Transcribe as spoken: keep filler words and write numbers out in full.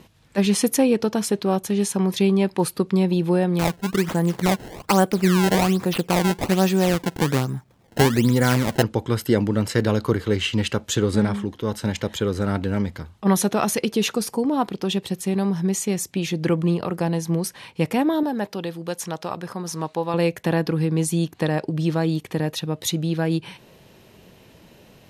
Takže sice je to ta situace, že samozřejmě postupně vývojem nějaký druh zanikne, ale to vymírání každopádně převažuje jako problém. To vymírání a ten pokles té ambulance je daleko rychlejší než ta přirozená hmm. fluktuace, než ta přirozená dynamika. Ono se to asi i těžko zkoumá, protože přeci jenom hmyz je spíš drobný organismus. Jaké máme metody vůbec na to, abychom zmapovali, které druhy mizí, které ubývají, které třeba přibývají?